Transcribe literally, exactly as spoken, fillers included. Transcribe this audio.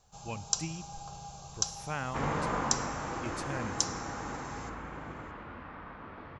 one deep, profound eternity.